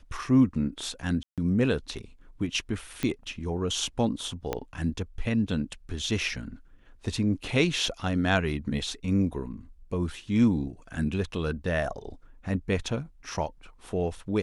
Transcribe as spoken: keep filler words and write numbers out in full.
prudence and humility which befit your responsible and dependent position, that in case I married Miss Ingram, both you and little Adele had better trot forthwith